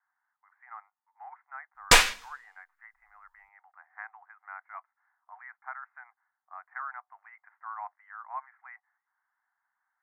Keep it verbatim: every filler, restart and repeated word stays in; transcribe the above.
We've seen on most nights, or majority of nights, J T Miller being able to handle his matchups. Elias Pettersson uh, tearing up the league to start off the year. Obviously,